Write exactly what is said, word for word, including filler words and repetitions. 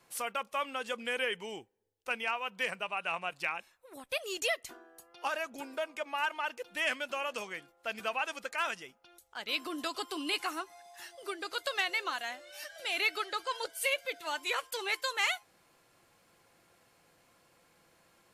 सटब तब न जब नेरे अबू तनियावत देह दबा दा हमार जान। What an idiot. अरे गुंडन के मार मार के देह में दर्द हो गई, तनी दबा दे तो का हो जाई। अरे गुंडों को तुमने कहा, गुंडों को तो मैंने मारा है। मेरे गुंडों को मुझसे ही पिटवा दिया, तुम्हें तो मैं